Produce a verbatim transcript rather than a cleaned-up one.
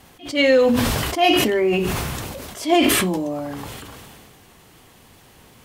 two, take three, take four.